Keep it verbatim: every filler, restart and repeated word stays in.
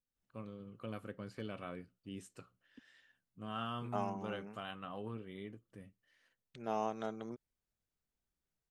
con, con la frecuencia de la radio. Listo. No, hombre, No, para no aburrirte. no, no, no.